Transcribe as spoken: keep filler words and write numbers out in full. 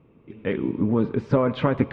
it was, so I tried to